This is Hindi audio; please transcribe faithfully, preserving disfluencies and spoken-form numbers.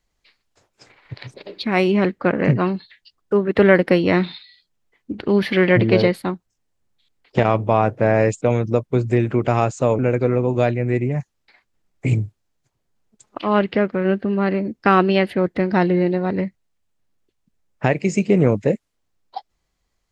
क्या ही हेल्प कर देगा। तू भी तो लड़का ही है, दूसरे लड़के लड़ जैसा। क्या बात है, इसका मतलब कुछ दिल टूटा हादसा हो, लड़के लड़कों को गालियां दे रही है। और क्या करूं, तुम्हारे काम ही ऐसे होते हैं गाली देने वाले। हर किसी के नहीं होते।